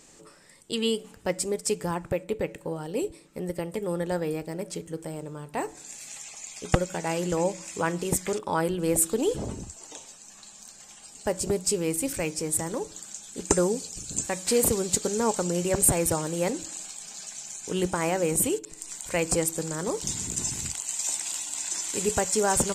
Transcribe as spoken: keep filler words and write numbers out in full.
ఇవి పచ్చిమిర్చి ఘాటు పెట్టి పెట్టుకోవాలి, ఎందుకంటే నూనెలో వేయగానే చిట్లుతాయి అన్నమాట. ఇప్పుడు కడాయిలో వన్ టీ స్పూన్ ఆయిల్ వేసుకుని పచ్చిమిర్చి వేసి ఫ్రై చేశాను. ఇప్పుడు కట్ చేసి ఉంచుకున్న ఒక మీడియం సైజ్ ఆనియన్, ఉల్లిపాయ వేసి ఫ్రై చేస్తున్నాను. ఇది పచ్చి వాసన